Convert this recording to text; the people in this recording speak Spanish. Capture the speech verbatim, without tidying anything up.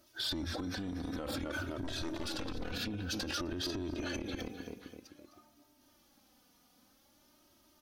Se encuentra en África, desde Costa de Marfil hasta el sureste de Nigeria.